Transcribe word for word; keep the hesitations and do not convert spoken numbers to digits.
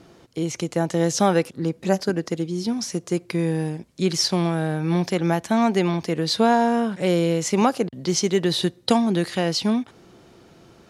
Et ce qui était intéressant avec les plateaux de télévision, c'était qu'ils sont montés le matin, démontés le soir. Et c'est moi qui ai décidé de ce temps de création.